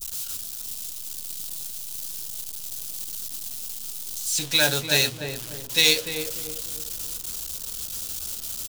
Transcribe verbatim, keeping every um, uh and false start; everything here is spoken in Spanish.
Sí, claro, te, te,